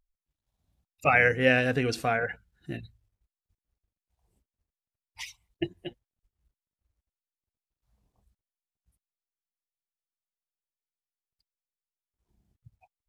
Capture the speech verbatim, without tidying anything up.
Fire. Yeah, I think it was fire. Yeah.